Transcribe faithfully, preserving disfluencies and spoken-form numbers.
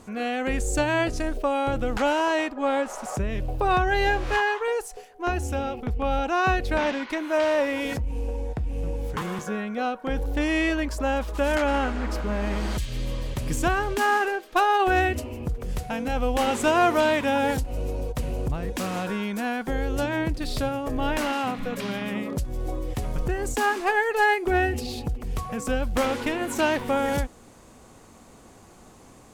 Mary searching for the right words to say before I embarrass myself with what I try to convey. I'm freezing up with feelings left there unexplained. Cause I'm not a poet, I never was a writer. My body never learned to show my love that way. But this unheard language is a broken cipher.